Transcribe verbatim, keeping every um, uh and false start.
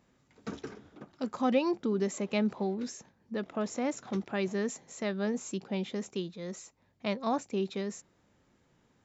According to the second post, the process comprises seven sequential stages, and all stages